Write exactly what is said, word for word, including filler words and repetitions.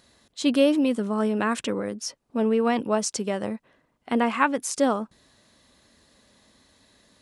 She gave me the volume afterwards, when we went west together, and I have it still.